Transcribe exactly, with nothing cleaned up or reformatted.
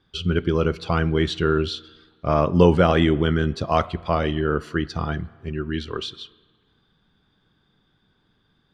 manipulative time wasters, uh, low value women to occupy your free time and your resources.